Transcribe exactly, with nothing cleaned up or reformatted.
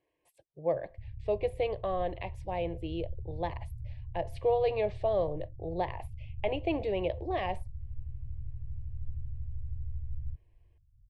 work, focusing on X, Y, and Z less, uh, scrolling your phone less, anything doing it less